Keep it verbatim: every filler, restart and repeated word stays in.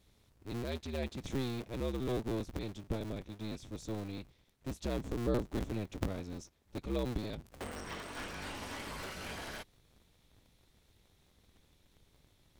In nineteen ninety-three, another logo was painted by Michael Diaz for Sony, this time for Merv Griffin Enterprises, the Columbia.